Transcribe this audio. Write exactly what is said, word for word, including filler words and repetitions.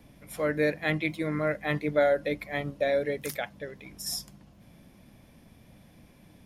for their anti-tumor, antibiotic and diuretic activities.